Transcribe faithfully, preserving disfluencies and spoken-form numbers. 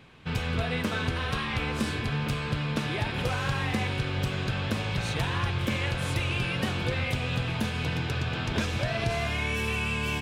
But in my eyes, yeah, I cry. I can't see the pain, the pain.